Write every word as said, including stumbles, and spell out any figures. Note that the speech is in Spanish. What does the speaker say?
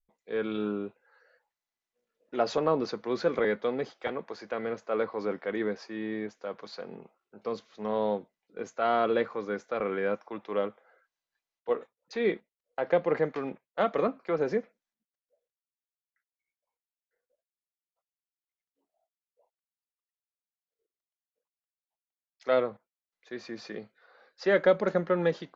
El, la zona donde se produce el reggaetón mexicano, pues sí también está lejos del Caribe, sí está pues en, entonces pues no, está lejos de esta realidad cultural. Por, sí, acá por ejemplo, ah, perdón, ¿qué vas a decir? Claro, sí, sí, sí. Sí, acá por ejemplo en México.